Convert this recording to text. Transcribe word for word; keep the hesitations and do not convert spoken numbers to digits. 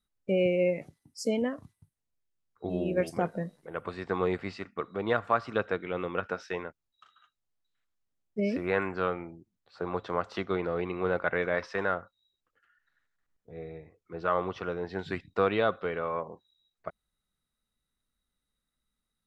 eh, Senna y Uh, me, Verstappen. me la pusiste muy difícil. por- Venía fácil hasta que lo nombraste a Senna. Si ¿Sí? bien yo soy mucho más chico y no vi ninguna carrera de Senna, eh, me llama mucho la atención su historia, pero